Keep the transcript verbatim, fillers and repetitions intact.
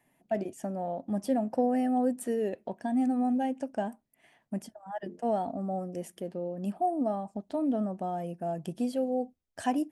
ぱりその、もちろん公園を打つお金の問題とか、もちろんあるとは思うんですけど、日本はほとんどの場合が劇場を借り